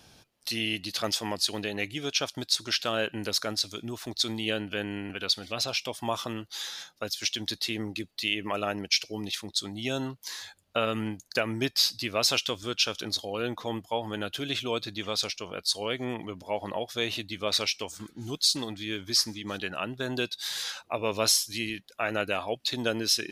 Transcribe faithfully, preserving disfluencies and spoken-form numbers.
die, die Transformation der Energiewirtschaft mitzugestalten. Das Ganze wird nur funktionieren, wenn wir das mit Wasserstoff machen, weil es bestimmte Themen gibt, die eben allein mit Strom nicht funktionieren. Ähm, damit die Wasserstoffwirtschaft ins Rollen kommt, brauchen wir natürlich Leute, die Wasserstoff erzeugen. Wir brauchen auch welche, die Wasserstoff nutzen und wir wissen, wie man den anwendet. Aber was die, einer der Haupthindernisse